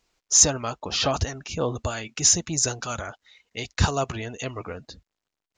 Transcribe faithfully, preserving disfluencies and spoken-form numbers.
Cermak was shot and killed by Giuseppe Zangara, a Calabrian immigrant.